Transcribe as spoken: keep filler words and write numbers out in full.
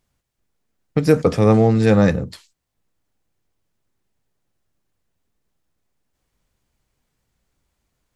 こいつやっぱただもんじゃないなと。